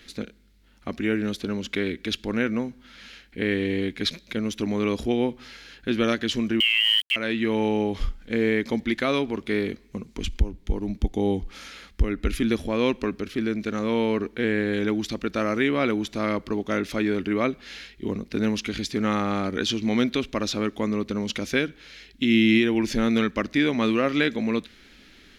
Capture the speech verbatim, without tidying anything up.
a priori nos tenemos que, que exponer, ¿no? Eh, que es que nuestro modelo de juego es verdad que es un rival para ello eh, complicado porque, bueno, pues por, por un poco por el perfil de jugador, por el perfil de entrenador, eh, le gusta apretar arriba, le gusta provocar el fallo del rival y bueno, tendremos que gestionar esos momentos para saber cuándo lo tenemos que hacer y ir evolucionando en el partido, madurarle como lo